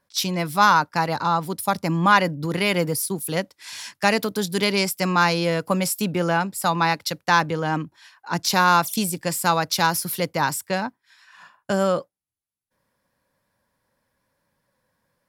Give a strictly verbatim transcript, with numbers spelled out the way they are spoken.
cineva care a avut foarte mare durere de suflet, care totuși durerea este mai comestibilă sau mai acceptabilă, acea fizică sau acea sufletească.